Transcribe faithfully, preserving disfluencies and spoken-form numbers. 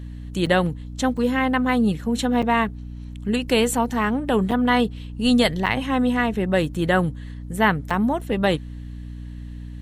tỷ đồng trong quý hai năm hai nghìn không trăm hai mươi ba. Lũy kế sáu tháng đầu năm nay ghi nhận lãi hai mươi hai phẩy bảy tỷ đồng, giảm tám mươi mốt phẩy bảy